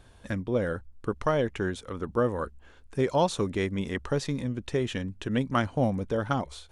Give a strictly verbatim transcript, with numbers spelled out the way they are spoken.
and Blair, proprietors of the Brevort. They also gave me a pressing invitation to make my home at their house.